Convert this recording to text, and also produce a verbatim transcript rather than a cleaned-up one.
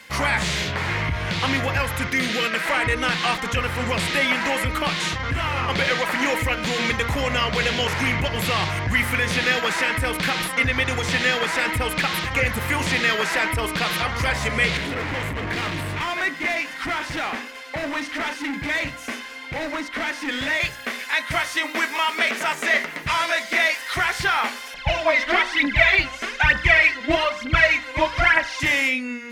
Crash. I mean, what else to do on a Friday night after Jonathan Ross? Stay indoors and clutch. I'm better off in your front room in the corner where the most green bottles are. Refilling Chanel and Chantel's cups. In the middle with Chanel and Chantel's cups. Getting to feel Chanel and Chantel's cups. I'm crashing, mate. I'm a gate crasher. Always crashing gates. Always crashing late. And crashing with my mates. I said, I'm a gate crasher. Always crashing gates. A gate was made for crashing.